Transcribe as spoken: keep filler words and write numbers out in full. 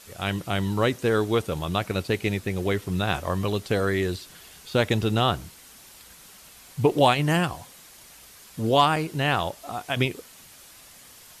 I'm I'm right there with them. I'm not going to take anything away from that. Our military is second to none. But why now? Why now? I mean,